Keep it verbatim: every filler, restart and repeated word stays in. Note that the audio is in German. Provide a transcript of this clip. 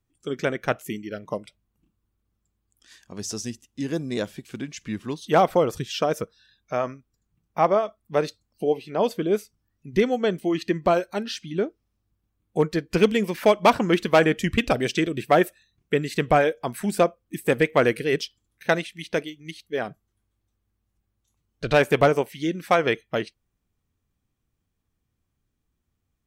So eine kleine Cutscene, die dann kommt. Aber ist das nicht irre nervig für den Spielfluss? Ja, voll, das ist richtig scheiße. Ähm, aber, was ich, worauf ich hinaus will, ist, in dem Moment, wo ich den Ball anspiele und den Dribbling sofort machen möchte, weil der Typ hinter mir steht und ich weiß, wenn ich den Ball am Fuß habe, ist der weg, weil der grätscht, kann ich mich dagegen nicht wehren. Das heißt, der Ball ist auf jeden Fall weg, weil ich